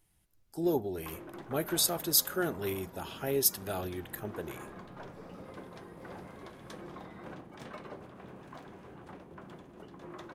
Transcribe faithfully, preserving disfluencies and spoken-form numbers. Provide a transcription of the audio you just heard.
Globally, Microsoft is currently the highest valued company.